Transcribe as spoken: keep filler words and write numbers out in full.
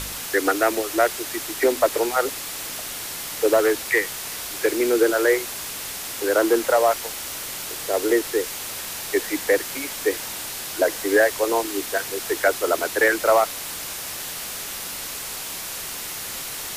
demandamos la sustitución patronal, toda vez que en términos de la Ley Federal del Trabajo establece que si persiste la actividad económica, en este caso la materia del trabajo,